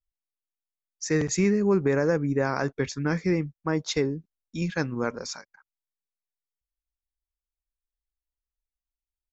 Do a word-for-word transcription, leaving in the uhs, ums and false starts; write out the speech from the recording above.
Se decide devolver a la vida al personaje de Michael y reanudar la saga.